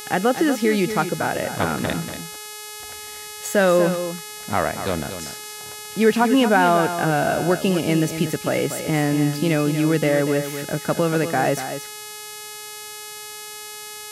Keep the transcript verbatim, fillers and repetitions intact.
I'd love to I'd just love hear, to you, hear talk you talk about it. Um, okay. okay. So, so, all right, go nuts. You were talking, you were talking about, about uh, working, working in this pizza, in this place, place, and, and you know, you, know, you were there, you were there with, with a couple of other guys. guys